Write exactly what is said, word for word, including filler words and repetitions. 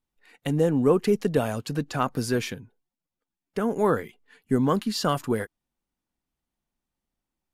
and then rotate the dial to the top position. Don't worry, your Monkey software